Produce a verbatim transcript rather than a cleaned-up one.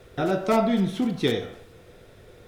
Elle a tendu une souricière.